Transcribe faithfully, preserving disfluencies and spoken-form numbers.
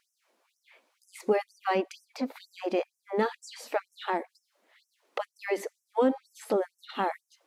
is where they've identified it not just from heart, but there is one Muslim heart